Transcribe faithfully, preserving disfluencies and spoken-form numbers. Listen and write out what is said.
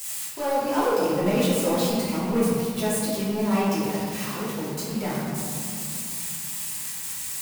Well, the other day the Major thought he'd come with me just to give me an idea of how it ought to be done.